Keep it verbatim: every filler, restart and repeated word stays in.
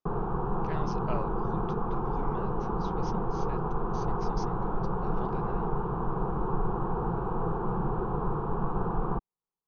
quinze A route de Brumath, soixante-sept, cinq cent cinquante à Vendenheim.